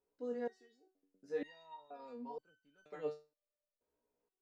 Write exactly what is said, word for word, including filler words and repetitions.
podría decirse. Sería más otro estilo, pero